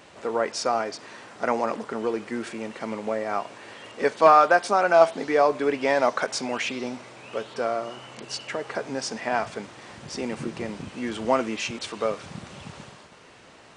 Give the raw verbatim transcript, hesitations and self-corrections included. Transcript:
the right size. I don't want it looking really goofy and coming way out. If uh, that's not enough, maybe I'll do it again. I'll cut some more sheeting, but uh, let's try cutting this in half and seeing if we can use one of these sheets for both.